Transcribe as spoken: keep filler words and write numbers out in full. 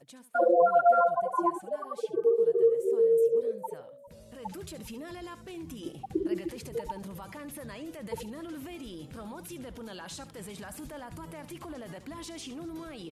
Aceasta nu uita protecția solară și bucură-te de soare în siguranță. Reduceri finale la Penti. Pregătește-te pentru vacanță înainte de finalul verii. Promoții de până la șaptezeci la sută la toate articolele de plajă și nu numai.